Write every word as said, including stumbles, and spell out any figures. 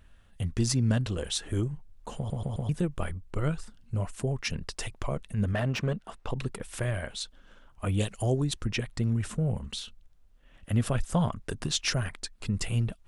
and busy meddlers who call neither by birth nor fortune to take part in the management of public affairs are yet always projecting reforms. And if I thought that this tract contained